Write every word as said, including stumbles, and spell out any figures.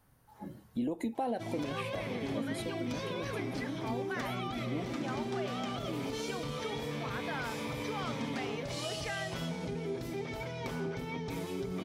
Il occupa la première charge de professeur de mathématiques.